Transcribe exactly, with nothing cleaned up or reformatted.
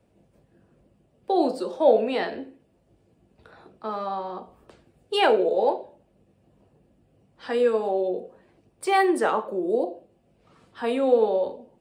报纸后面，呃，燕窝，还有煎炸锅，还有